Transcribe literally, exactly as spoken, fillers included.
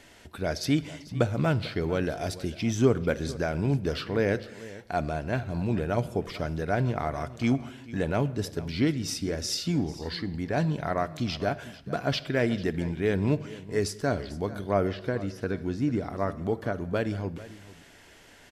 دموکراسی بە هەمان شێوە لە ئاستێکی زۆر بەرزدان و دەشڵێت ئەمانە هەموو لەناو خۆپیشاندەرانی عێراقی و لەناو دەستەبژێری سیاسی و ڕۆشنبیرانی عێراقیشدا بە ئاشکرایی دەبینرێن و ئێستاش وەک ڕاوێژکاری سەرۆکوەزیری عێراق بۆ کاروباری هەڵبژاردن